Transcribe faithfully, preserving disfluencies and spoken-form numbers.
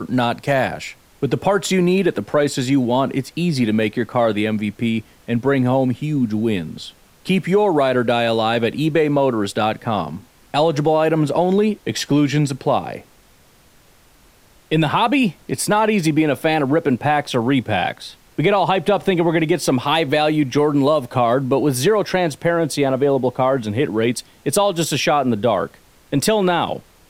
not cash. With the parts you need at the prices you want, it's easy to make your car the M V P and bring home huge wins. Keep your ride or die alive at ebay motors dot com. Eligible items only, exclusions apply. In the hobby, it's not easy being a fan of ripping packs or repacks. We get all hyped up thinking we're going to get some high-value Jordan Love card, but with zero transparency on available cards and hit rates, it's all just a shot in the dark. Until now.